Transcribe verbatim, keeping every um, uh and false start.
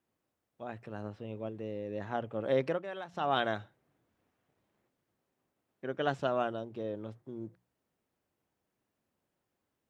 Buah, es que las dos son igual de, de hardcore. Eh, creo que la sabana. Creo que la sabana, aunque no.